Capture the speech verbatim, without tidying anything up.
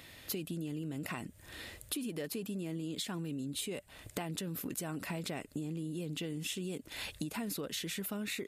最低年龄门槛。具体的最低年龄尚未明确，但政府将开展年龄验证试验，以探索实施方式